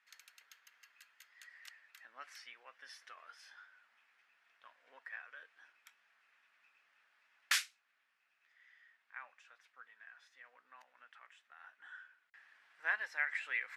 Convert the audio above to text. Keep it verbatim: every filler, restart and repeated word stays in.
And let's see what this does. Don't look at it. Ouch, that's pretty nasty. I would not want to touch that. That is actually a